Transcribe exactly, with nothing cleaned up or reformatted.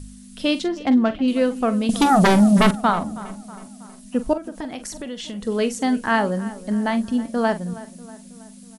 Cages and material for making them were found. Report of an expedition to Laysan Island in nineteen eleven.